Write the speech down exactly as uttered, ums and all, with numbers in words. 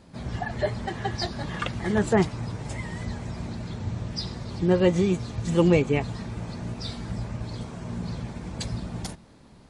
那啥，那个几几种买去？